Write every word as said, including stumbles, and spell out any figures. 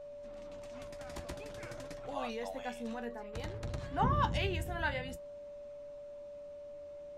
Uy, este casi muere también. ¡No! ¡Ey! Esto no lo había visto.